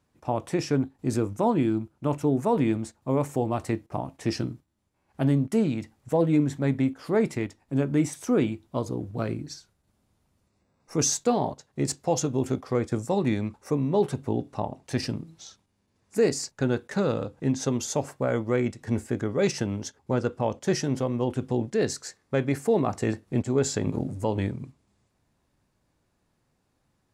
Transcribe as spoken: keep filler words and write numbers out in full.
Partition is a volume, not all volumes are a formatted partition. And indeed, volumes may be created in at least three other ways. For a start, it's possible to create a volume from multiple partitions. This can occur in some software RAID configurations where the partitions on multiple disks may be formatted into a single volume.